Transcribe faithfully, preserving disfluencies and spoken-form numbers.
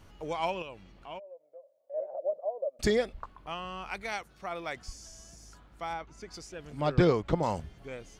Well, all of them. All of them. What's all of them? Ten? Uh, I got probably like five, six or seven. My dude, come on. That's